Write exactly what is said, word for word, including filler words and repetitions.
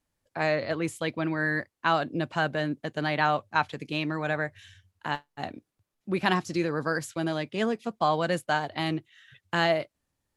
I, at least like when we're out in a pub and at the night out after the game or whatever, um, we kind of have to do the reverse when they're like Gaelic football. What is that? And uh,